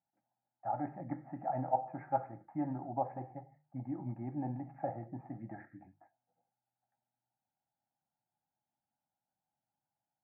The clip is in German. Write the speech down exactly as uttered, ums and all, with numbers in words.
Dadurch ergibt sich eine optisch reflektierende Oberfläche, die die umgebenden Lichtverhältnisse widerspiegelt.